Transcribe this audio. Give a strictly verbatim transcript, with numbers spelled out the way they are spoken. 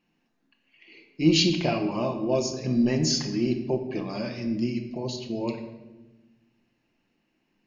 Ishikawa was immensely popular in the postwar